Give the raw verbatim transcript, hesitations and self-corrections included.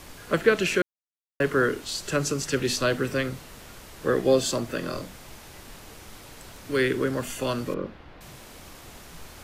I forgot to show you the sniper, ten sensitivity sniper thing, where it was something uh, way, way more fun, but... Uh,